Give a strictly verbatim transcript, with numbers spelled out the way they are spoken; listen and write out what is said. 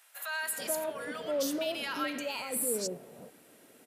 First is for launch media ideas.